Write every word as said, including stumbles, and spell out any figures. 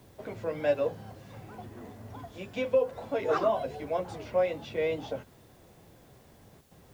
Looking for a medal. You give up quite a lot if you want to try and change the